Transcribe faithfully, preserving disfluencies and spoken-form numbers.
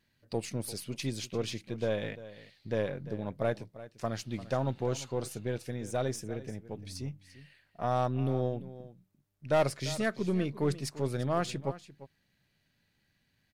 точно се случи и защо решихте да, е, да, е, да го направите това нещо дигитално. Повече хора се събират в едни зали и събирате ни подписи. А, но да, разкажи с някои думи кой сте и с какво занимаваш и по...